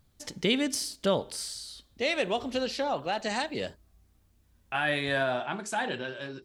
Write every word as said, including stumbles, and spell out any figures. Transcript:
David Stultz. David, welcome to the show. Glad to have you. I, uh, I'm excited. Uh,